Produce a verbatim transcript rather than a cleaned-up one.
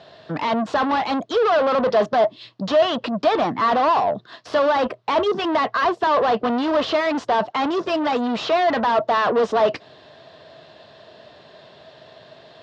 And someone, and Igor a little bit does, but Jake didn't at all. So, like, anything that I felt like when you were sharing stuff, anything that you shared about that was like,